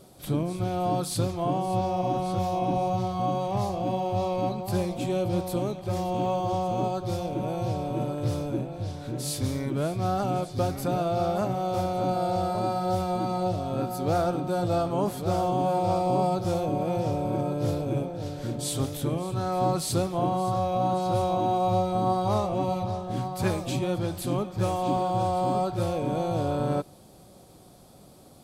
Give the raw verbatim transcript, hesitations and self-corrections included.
تم آسمان تکیه به تو داده، سیب محبتت بر دلم افتاده. ستون آسمان تکیه به تو داده،